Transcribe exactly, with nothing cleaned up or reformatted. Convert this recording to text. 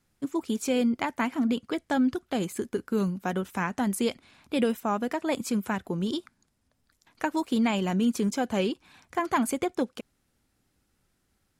Những vũ khí trên đã tái khẳng định quyết tâm thúc đẩy sự tự cường và đột phá toàn diện để đối phó với các lệnh trừng phạt của Mỹ. Các vũ khí này là minh chứng cho thấy căng thẳng sẽ tiếp tục